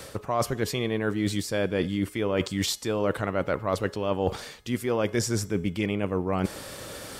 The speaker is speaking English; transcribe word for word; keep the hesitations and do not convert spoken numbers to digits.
The prospect, I've seen in interviews, you said that you feel like you still are kind of at that prospect level. Do you feel like this is the beginning of a run?